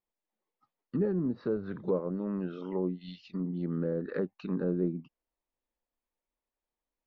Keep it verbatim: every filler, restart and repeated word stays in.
Nermet azeggaɣ n umeẓlu-ik n yimal akken ad ak-d-yini.